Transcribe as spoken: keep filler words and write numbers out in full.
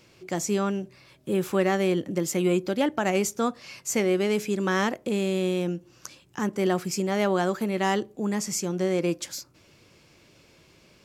publicación eh, fuera del, del sello editorial. Para esto se debe de firmar eh, ante la Oficina de Abogado General una cesión de derechos.